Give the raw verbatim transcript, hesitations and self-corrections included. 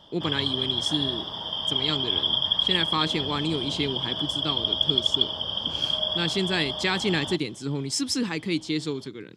我本来以为你是怎么样的人，现在发现哇，你有一些我还不知道的特色。那现在加进来这点之后，你是不是还可以接受这个人？